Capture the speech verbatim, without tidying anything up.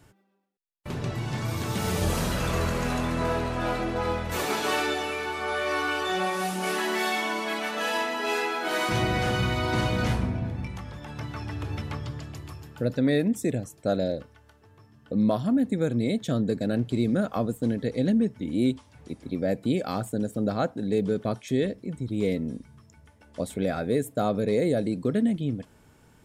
ප්‍රථමයෙන් සිරස්තල මහමැතිවරණයේ ඡන්ද ගණන් කිරීම අවසනට එළඹෙද්දී ඉතිරිව ඇති ආසන සඳහාත් ලේබර් පක්ෂය ඉදිරියෙන්. ඕස්ට්‍රේලියාවේ ස්ථාවරය යළි ගොඩනැගීමට